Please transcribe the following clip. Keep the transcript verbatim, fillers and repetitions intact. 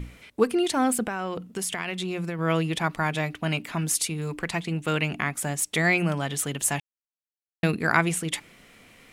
What can you tell us about the strategy of the Rural Utah Project when it comes to protecting voting access during the legislative session? So you're obviously trying